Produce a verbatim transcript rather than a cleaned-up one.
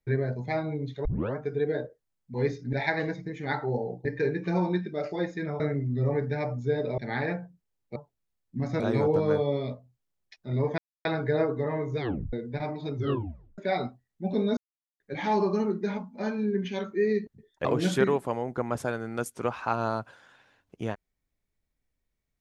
تدريبات، وفعلا كمان تدريبات كويس. ده حاجه الناس هتمشي معاك. هو النت النت هو النت بقى كويس هنا، هو جرام الذهب زاد او معايا مثلا اللي ايوه هو تمام. اللي هو فعلا جرام جرام الذهب الذهب مثلا زاد فعلا. ممكن الناس الحقوا ده جرام الذهب قل مش عارف ايه، او او الناس اشتروا، تيجي. فممكن مثلا الناس تروح آه، يعني